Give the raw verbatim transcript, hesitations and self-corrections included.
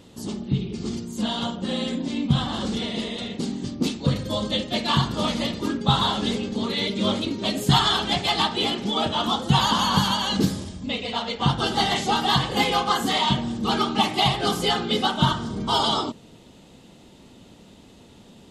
Mi papá, oh.